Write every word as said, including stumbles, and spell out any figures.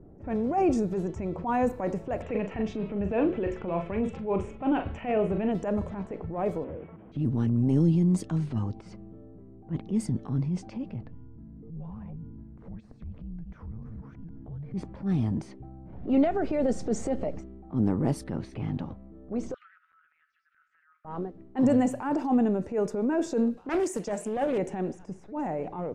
to enrage the visiting choirs by deflecting attention from his own political offerings towards spun-up tales of inner democratic rivalry. He won millions of votes, but isn't on his ticket. Why? For speaking the truth on his plans. You never hear the specifics. On the Resco scandal. We still and in this ad hominem appeal to emotion, many suggest lowly attempts to sway our